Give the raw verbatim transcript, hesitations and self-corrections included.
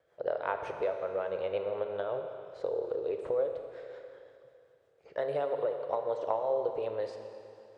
The app should be up and running any moment now, so we'll wait for it. And you have like almost all the famous